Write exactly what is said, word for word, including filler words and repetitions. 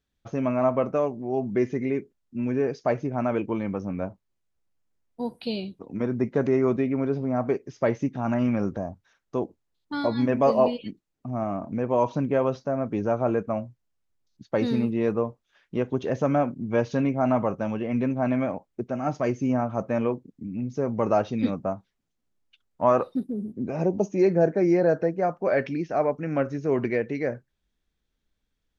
से मंगाना पड़ता है, और वो बेसिकली मुझे स्पाइसी खाना बिल्कुल नहीं पसंद है। ओके। तो मेरी दिक्कत यही होती है कि मुझे सब यहाँ पे स्पाइसी खाना ही मिलता है। तो अब हाँ, मेरे पास दिल्ली। ऑप- हाँ, मेरे पास ऑप्शन क्या बचता है, मैं पिज़्ज़ा खा लेता हूँ, स्पाइसी हम्म। नहीं चाहिए तो। या कुछ ऐसा मैं वेस्टर्न ही खाना पड़ता है मुझे, इंडियन खाने में इतना स्पाइसी यहाँ खाते हैं लोग, मुझसे बर्दाश्त ही नहीं होता। और घर, बस ये घर का ये रहता है कि आपको एटलीस्ट आप अपनी मर्जी से उठ गए, ठीक है,